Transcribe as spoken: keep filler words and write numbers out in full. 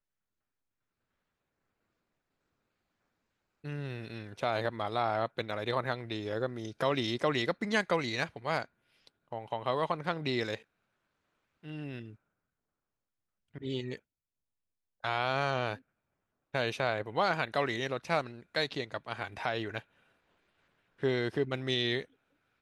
อืมอืมใช่ครับหม่าล่าก็เป็นอะไรที่ค่อนข้างดีแล้วก็มีเกาหลีเกาหลีก็ปิ้งย่างเกาหลีนะผมว่าของของเขาก็ค่อนข้างดีเลยอืมมีอ่าใช่ใช่ผมว่าอาหารเกาหลีเนี่ยรสชาติมันใกล้เคียงกับอาหารไทยอยู่นะคือคือมันมี